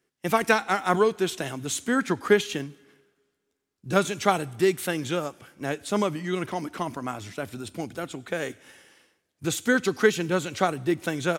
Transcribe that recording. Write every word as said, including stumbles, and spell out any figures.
In fact, I, I wrote this down. The spiritual Christian doesn't try to dig things up. Now, some of you, you're going to call me compromisers after this point, but that's okay. The spiritual Christian doesn't try to dig things up.